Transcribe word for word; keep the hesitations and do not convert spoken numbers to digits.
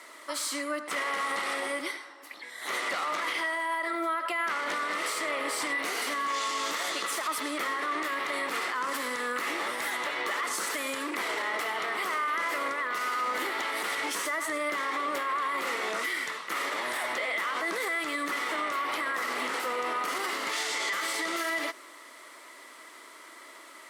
Wish you were dead. Go ahead and walk out on a chasing down. He tells me that I'm nothing without him, the best thing that I've ever had around. He says that I'm a liar, that I've been hanging with the wrong kind of people, and I should learn to